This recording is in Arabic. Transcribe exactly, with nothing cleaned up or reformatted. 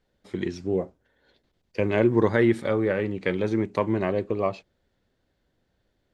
في الاسبوع. كان قلبه رهيف قوي يا عيني، كان لازم يطمن عليا كل عشر.